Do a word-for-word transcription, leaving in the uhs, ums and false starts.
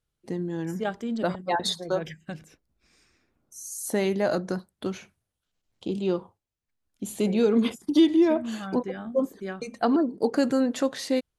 Demiyorum. Siyah deyince Daha benim aklıma yaşlı. Zeyla geldi. Seyle adı. Dur. Geliyor. Hissediyorum. Geliyor. Kim vardı ya? Unuttum. Siyah. Ama o kadın çok şey